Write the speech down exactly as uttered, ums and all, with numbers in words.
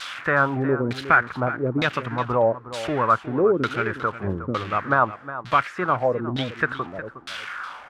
någon expert, men jag vet att de har bra forwardsinor och kan lyfta upp mm. Men backsidan har de lite tunnare.